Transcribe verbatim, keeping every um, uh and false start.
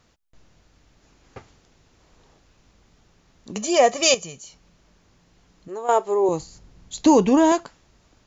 где ответить на вопрос что дурак